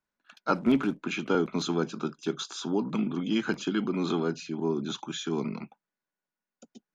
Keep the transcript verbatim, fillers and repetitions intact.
Одни предпочитают называть этот текст сводным, другие хотели бы называть его дискуссионным.